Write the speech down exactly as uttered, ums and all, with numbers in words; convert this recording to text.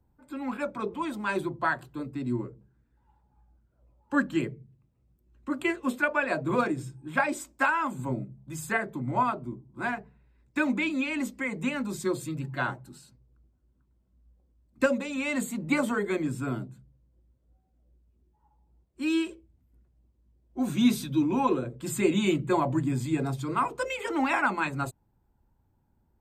Tu não reproduz mais o pacto anterior. Por quê? Porque os trabalhadores já estavam, de certo modo, né, também eles perdendo seus sindicatos. Também eles se desorganizando. E o vice do Lula, que seria então a burguesia nacional, também já não era mais nacional.